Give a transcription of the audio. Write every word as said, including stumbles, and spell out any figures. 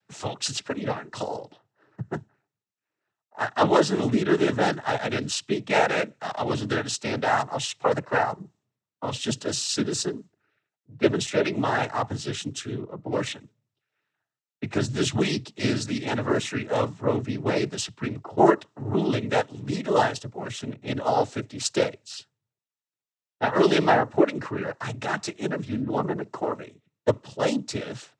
folks, it's pretty darn cold. I, I wasn't a leader of the event. I, I didn't speak at it. I wasn't there to stand out. I was just part of the crowd. I was just a citizen demonstrating my opposition to abortion. Because this week is the anniversary of Roe v. Wade, the Supreme Court ruling that legalized abortion in all fifty states. Now, early in my reporting career, I got to interview Norma McCorvey, the plaintiff